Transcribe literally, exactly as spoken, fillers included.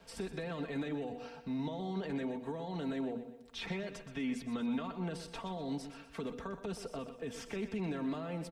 sit down and they will moan and they will groan and they will chant these monotonous tones for the purpose of escaping their minds